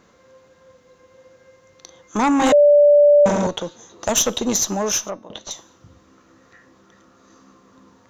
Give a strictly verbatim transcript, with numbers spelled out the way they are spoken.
Мама я работу, так что ты не сможешь работать.